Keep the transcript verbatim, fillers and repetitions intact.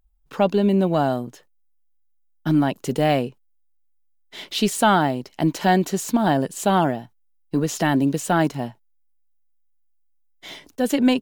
problem in the world. Unlike today. She sighed and turned to smile at Sarah, who was standing beside her. Does it make